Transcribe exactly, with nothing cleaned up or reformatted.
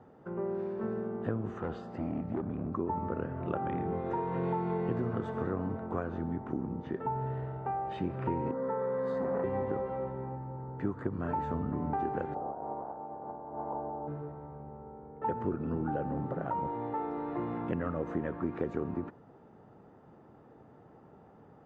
È un fastidio, mi ingombra la mente ed uno sfron quasi mi punge, sì che sentendo più che mai son lunge da te. E pur nulla non bramo e non ho fino a qui cagion di